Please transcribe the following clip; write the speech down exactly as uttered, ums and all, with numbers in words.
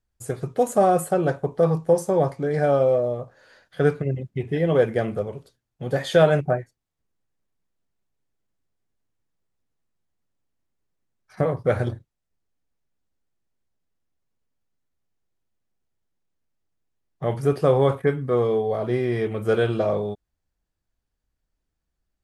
بس في الطاسة أسهل لك، حطها في الطاسة وهتلاقيها خدت من الناحيتين وبقت جامدة برضه، وتحشيها اللي أنت عايزه. فعلا. أو بالذات لو هو كريب وعليه موتزاريلا أو